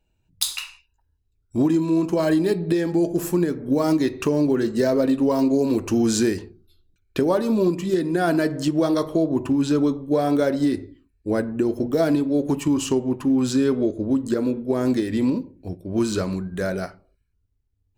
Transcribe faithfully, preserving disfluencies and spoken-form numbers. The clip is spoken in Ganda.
Buli muntu alina eddembe okufuna eggwanga ettongole gy'abalirwa ng'omutuuze. Tewali muntu yenna anaggyibwangako obutuuze bw'eggwanga lye wadde okugaanibwa okukyusa obutuuze bwe okubuggya mu ggwanga erimu okubuzza mu ddala.